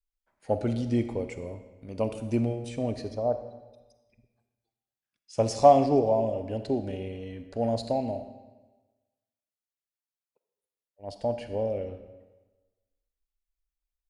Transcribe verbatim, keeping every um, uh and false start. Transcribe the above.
Faut un peu le guider, quoi, tu vois. Mais dans le truc d'émotion, et cetera, ça le sera un jour, hein, bientôt, mais pour l'instant, non. Pour l'instant, tu vois. euh,